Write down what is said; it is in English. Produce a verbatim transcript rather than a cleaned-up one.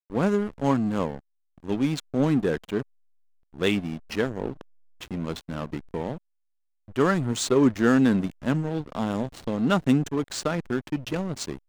Whether or no Louise Poindexter, Lady Gerald, she must now be called, during her sojourn in the Emerald Isle saw nothing to excite her to jealousy.